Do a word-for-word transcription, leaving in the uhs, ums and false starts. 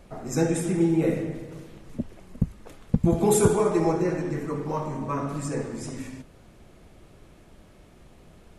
les industries minières, pour concevoir des modèles de développement urbain plus inclusifs.